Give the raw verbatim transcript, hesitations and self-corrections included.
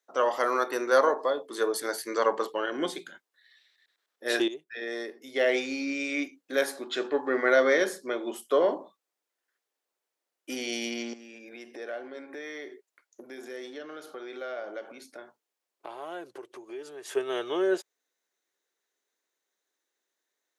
trabajar en una tienda de ropa, y pues ya ves en las tiendas de ropa ponen música. Sí. Este, y ahí la escuché por primera vez, me gustó, y literalmente desde ahí ya no les perdí la, la pista. Ah, en portugués me suena, ¿no es?